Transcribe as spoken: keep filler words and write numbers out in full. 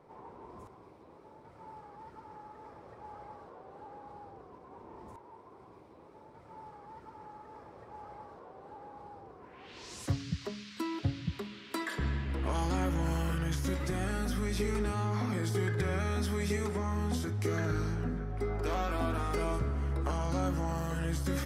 You know, is to dance with you once again. Da da da da. All I want is to